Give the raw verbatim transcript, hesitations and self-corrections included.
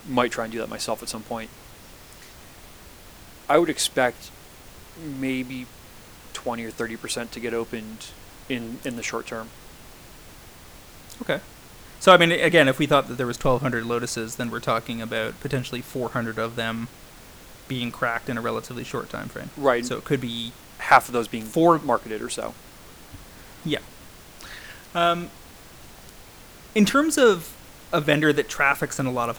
might try and do that myself at some point. I would expect maybe twenty or thirty percent to get opened in, in the short term. Okay. So, I mean, again, if we thought that there was twelve hundred Lotuses, then we're talking about potentially four hundred of them being cracked in a relatively short time frame. Right. So it could be half of those being four marketed or so. Yeah. Um, in terms of a vendor that traffics in a lot of